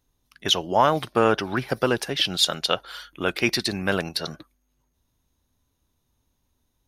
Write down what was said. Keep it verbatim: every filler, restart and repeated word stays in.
is a wild bird rehabilitation center located in Millington.